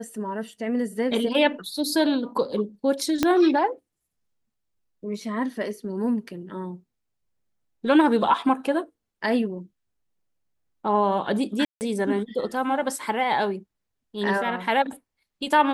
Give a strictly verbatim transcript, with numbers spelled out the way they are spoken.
بس معرفش بتعمل ازاي، بس اللي هي بصوص الكو... الكوتشيجن ده. مش عارفة اسمه، ممكن اه. لونها بيبقى احمر كده. ايوه. اه دي دي لذيذه، انا دي دقتها مره بس حراقه قوي، يعني فعلا اه. حراقه، بس في طعم